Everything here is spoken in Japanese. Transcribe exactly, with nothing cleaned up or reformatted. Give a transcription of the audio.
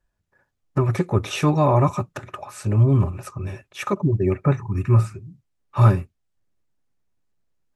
なんか結構気性が荒かったりとかするもんなんですかね。近くまで寄ったりとかできます？はい。